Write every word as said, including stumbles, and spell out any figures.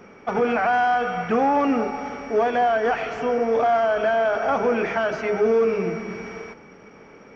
العادون ولا يحصر آلاءه الحاسبون.